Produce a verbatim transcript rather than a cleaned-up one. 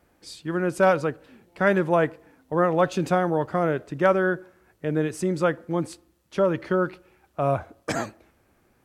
You ever notice that? It's like kind of like around election time, we're all kind of together. And then it seems like once Charlie Kirk uh,